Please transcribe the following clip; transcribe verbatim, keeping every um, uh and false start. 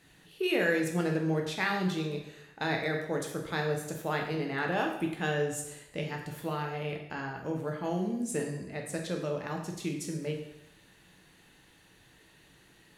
Here is one of the more challenging uh, airports for pilots to fly in and out of because they have to fly uh, over homes and at such a low altitude to make